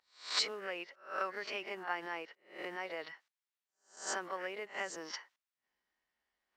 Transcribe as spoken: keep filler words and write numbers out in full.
Too late, overtaken by night, benighted. Some belated peasant.